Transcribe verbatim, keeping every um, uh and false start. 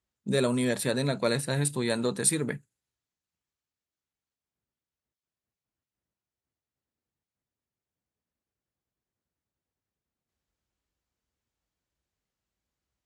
de la universidad en la cual estás estudiando te sirve.